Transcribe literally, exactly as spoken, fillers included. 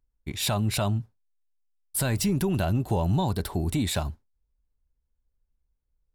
商商，在晋东南广袤的土地上。